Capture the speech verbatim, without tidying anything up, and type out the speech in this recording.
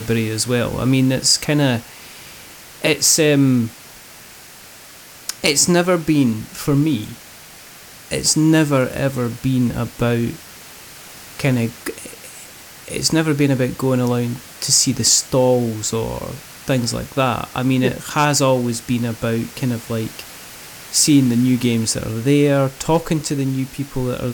as well. I mean, it's kind of, it's um, it's never been, for me, it's never ever been about kind of, it's never been about going along to see the stalls or things like that. I mean, it has always been about kind of like seeing the new games that are there, talking to the new people that are